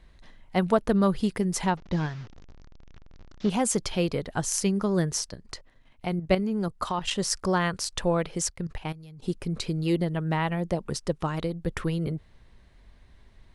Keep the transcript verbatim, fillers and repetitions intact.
and what the Mohicans have done. He hesitated a single instant, and bending a cautious glance toward his companion, he continued in a manner that was divided between